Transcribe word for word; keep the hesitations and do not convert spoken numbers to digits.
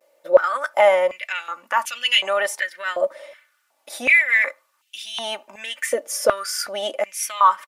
well, and um, that's something I noticed as well. Here, he makes it so sweet and soft